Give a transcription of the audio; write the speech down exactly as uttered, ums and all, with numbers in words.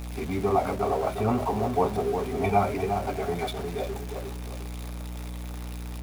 debido a la catalogación como puerto de primera y de alta carga espacial.